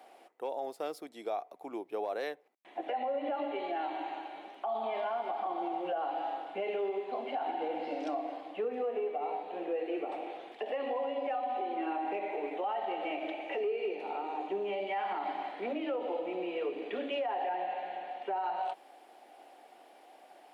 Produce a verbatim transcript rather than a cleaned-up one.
ဒေါ်အောင်ဆန်းစုကြည်ကအခုလိုပြောပါတယ်အတမွေးကျောင်းပညာအောင်မြင်လားမအောင်မြင်ဘူးလားဘယ်လိုဆုံးဖြတ်လဲဆိုတော့ရိုးရိုးလေးပါတွင်တွင်လေးပါအတမွေးကျောင်းပညာဘက်ကိုသွားခြင်းနဲ့ကလေးတွေဟာလူငယ်များဟာမိမိတို့ကိုမိမိတို့ဒုတိယတိုင်းစာ